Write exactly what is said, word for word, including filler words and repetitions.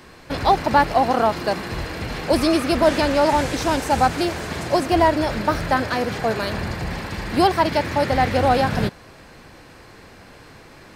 Oqibat og'irroqdir. O'zingizga bo'lgan yolg'on ishonch sababli o'zgalarni baxtdan ayirib qo'ymang. Yo'l harakati qoidalariga rioya qiling.